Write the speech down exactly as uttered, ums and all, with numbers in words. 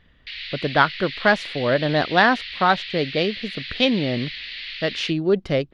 But the doctor pressed for it, and at last Prostrate gave his opinion that she would take